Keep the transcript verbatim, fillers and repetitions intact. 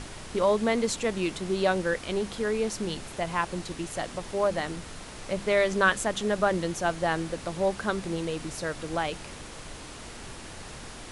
The old men distribute to the younger any curious meats that happen to be set before them, if there is not such an abundance of them that the whole company may be served alike.